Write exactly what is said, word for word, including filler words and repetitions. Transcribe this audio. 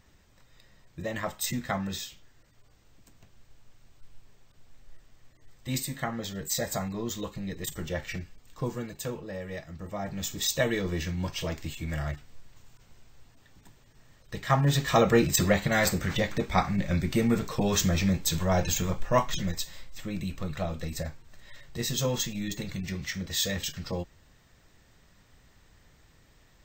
We then have two cameras. These two cameras are at set angles looking at this projection, covering the total area and providing us with stereo vision much like the human eye. The cameras are calibrated to recognise the projected pattern and begin with a coarse measurement to provide us with approximate three D point cloud data. This is also used in conjunction with the surface control.